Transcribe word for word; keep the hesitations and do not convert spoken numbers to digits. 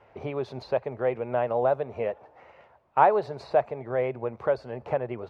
He was in second grade when nine eleven hit. I was in second grade when President Kennedy was